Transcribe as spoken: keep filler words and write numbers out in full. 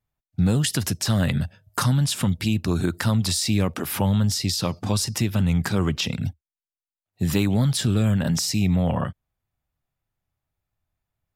Most of the time, comments from people who come to see our performances are positive and encouraging. They want to learn and see more.